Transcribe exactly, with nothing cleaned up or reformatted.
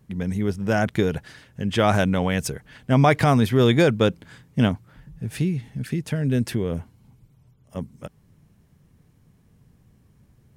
argument. He was that good, and Ja had no answer. Now, Mike Conley's really good, but, you know, if he if he turned into a, a, a